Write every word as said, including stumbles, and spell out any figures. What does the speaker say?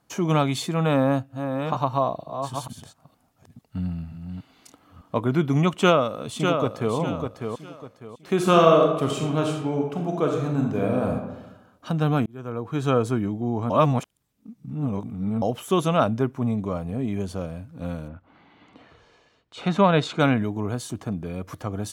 출근하기 싫으네. 하하하. 음. 아, 그래도 능력자 신곡 같아요. 신곡 같아요. 퇴사 결심을 하시고 통보까지 했는데 한 달만 일해달라고 회사에서 요구한. 아, 뭐 음, 없어서는 안 될 뿐인 거 아니에요, 이 회사에. 예. 최소한의 시간을 요구를 했을 텐데 부탁을 했을